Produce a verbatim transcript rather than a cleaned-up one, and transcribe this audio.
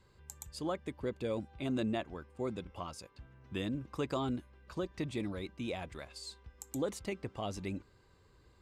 Select the crypto and the network for the deposit. Then click on Click to generate the address. Let's take depositing